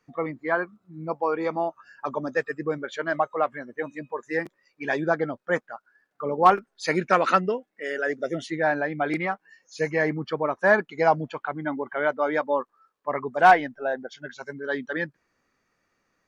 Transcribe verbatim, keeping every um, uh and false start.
provincial no podríamos acometer este tipo de inversiones, además con la financiación cien por ciento y la ayuda que nos presta. Con lo cual, seguir trabajando, que la Diputación siga en la misma línea. Sé que hay mucho por hacer, que quedan muchos caminos en Huerca Vera todavía por, por recuperar y entre las inversiones que se hacen del Ayuntamiento